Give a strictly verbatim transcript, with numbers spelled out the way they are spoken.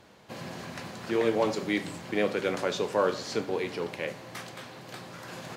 The only ones that we've been able to identify so far is a simple H O K.